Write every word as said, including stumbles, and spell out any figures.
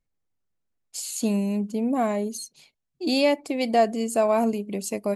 Sim, demais. E atividades ao ar livre, você gosta?